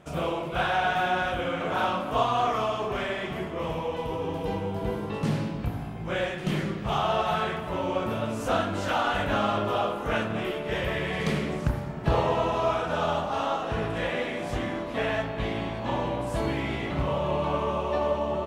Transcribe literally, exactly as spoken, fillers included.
No matter how far away you go, when you pine for the sunshine of a friendly gaze, for the holidays you can't be home, sweet home.